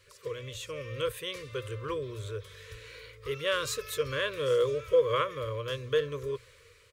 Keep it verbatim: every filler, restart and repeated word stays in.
Pour l'émission Nothing but the Blues. Eh bien, cette semaine, euh, au programme, on a une belle nouveauté.